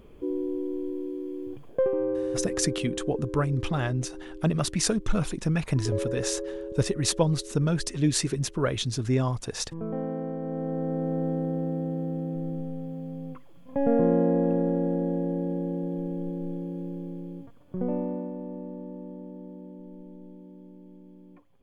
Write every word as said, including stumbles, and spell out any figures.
Must execute what the brain planned, and it must be so perfect a mechanism for this that it responds to the most elusive inspirations of the artist.